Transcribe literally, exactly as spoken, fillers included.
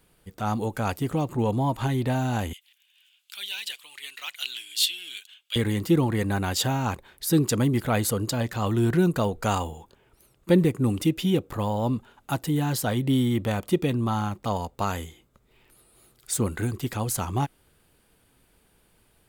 ตามโอกาสที่ครอบครัวมอบให้ได้เขาย้ายจากโรงเรียนรัฐอันลือชื่อไปเรียนที่โรงเรียนนานาชาติซึ่งจะไม่มีใครสนใจข่าวลือเรื่องเก่าๆเป็นเด็กหนุ่มที่เพียบพร้อมอัธยาศัยดีแบบที่เป็นมาต่อไปส่วนเรื่องที่เขาสามารถ